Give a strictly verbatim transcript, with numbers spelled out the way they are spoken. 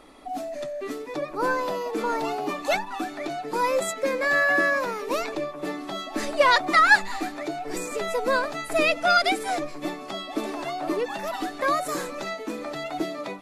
萌え萌えキュッ、おいしくなーれ。やったー、ご主人様成功です。ではごゆっくりどうぞ。